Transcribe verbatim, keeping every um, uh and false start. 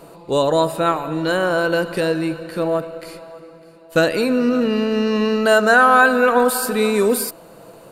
ورفعنا لك ذكرك فإن مع العسر يسرا